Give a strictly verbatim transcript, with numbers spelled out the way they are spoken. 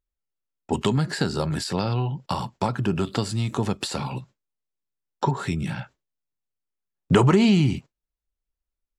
Potomek se zamyslel a pak do dotazníku vepsal: kuchyně. Dobrý!